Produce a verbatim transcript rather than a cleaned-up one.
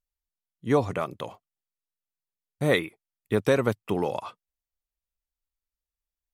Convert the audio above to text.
Johdanto. Hei ja tervetuloa.